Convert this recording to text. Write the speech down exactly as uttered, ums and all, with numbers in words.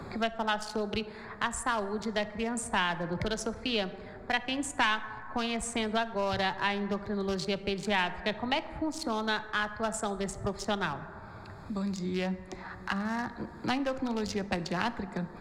que vai falar sobre a saúde da criançada. Doutora Sofia, para quem está conhecendo agora a endocrinologia pediátrica, como é que funciona a atuação desse profissional? Bom dia. A, na endocrinologia pediátrica,